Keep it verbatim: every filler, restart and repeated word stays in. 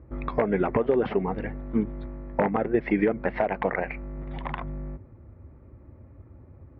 Con el apoyo de su madre, Omar decidió empezar a correr.